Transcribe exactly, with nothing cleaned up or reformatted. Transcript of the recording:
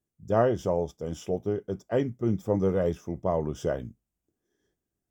Daar zal tenslotte het eindpunt van de reis voor Paulus zijn.